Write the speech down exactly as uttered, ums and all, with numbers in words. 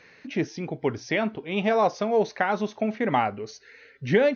vinte e cinco por cento em relação aos casos confirmados. Diante